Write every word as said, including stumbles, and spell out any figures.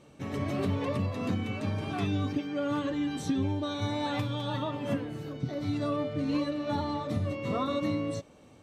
You can run into my arms. It's okay, don't be alone. Come into